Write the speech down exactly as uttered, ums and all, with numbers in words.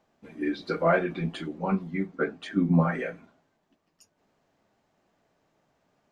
is divided into one yup and two mayan.